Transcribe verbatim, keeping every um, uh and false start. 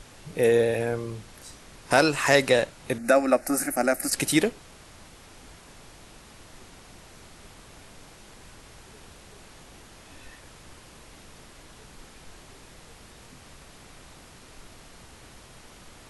آم، هل حاجة الدولة بتصرف عليها فلوس كتيرة؟